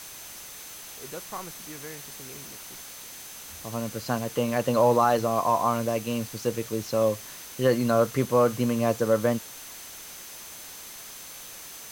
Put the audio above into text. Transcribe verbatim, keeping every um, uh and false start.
It does promise to be a very interesting game next week. one hundred percent. I think I think all eyes are, are on that game specifically. So, you know, people are deeming it as a revenge.